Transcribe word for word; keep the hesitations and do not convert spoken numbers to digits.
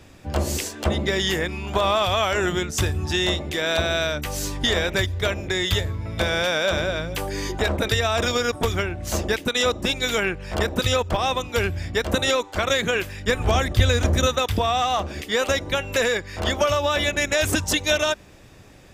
நீங்க என் வாழ்வில் செஞ்சீங்க எதை கண்டு என்ன எத்தனையோ அருவருப்புகள், எத்தனையோ தீங்குகள், எத்தனையோ பாவங்கள், எத்தனையோ கரைகள் என் வாழ்க்கையில் இருக்கிறதப்பா. எதை கண்டு இவ்வளவா என்னை நேசிச்சீங்க?